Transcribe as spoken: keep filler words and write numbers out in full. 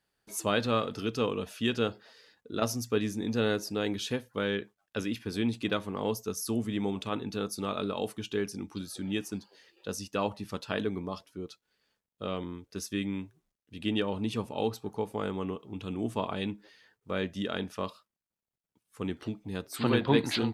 Zweiter, dritter oder vierter lass uns bei diesen internationalen Geschäft weil also, ich persönlich gehe davon aus, dass so wie die momentan international alle aufgestellt sind und positioniert sind, dass sich da auch die Verteilung gemacht wird. Ähm, deswegen wir gehen ja auch nicht auf Augsburg, Hoffenheim und und Hannover ein, weil die einfach von den Punkten her zu Von den weit weg Punkten sind. schon